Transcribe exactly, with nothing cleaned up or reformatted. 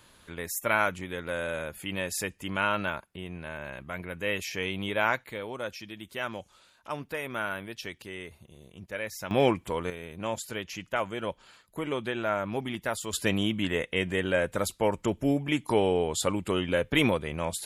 le stragi del fine settimana in Bangladesh e in Iraq. Ora ci dedichiamo a un tema invece che interessa molto le nostre città, ovvero quello della mobilità sostenibile e del trasporto pubblico. Saluto il primo dei nostri